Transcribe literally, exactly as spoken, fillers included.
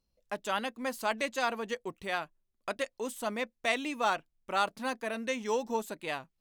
ਅਚਾਨਕ ਮੈਂ ਸਾਢੇ ਚਾਰ ਵਜੇ ਉੱਠਿਆ ਅਤੇ ਉਸ ਸਮੇਂ ਪਹਿਲੀ ਵਾਰ ਪ੍ਰਾਰਥਨਾ ਕਰਨ ਦੇ ਯੋਗ ਹੋ ਸਕਿਆ।